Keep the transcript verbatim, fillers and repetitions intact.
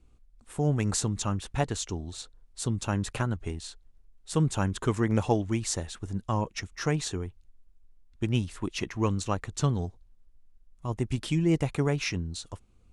forming sometimes pedestals, sometimes canopies, sometimes covering the whole recess with an arch of tracery, beneath which it runs like a tunnel, are the peculiar decorations of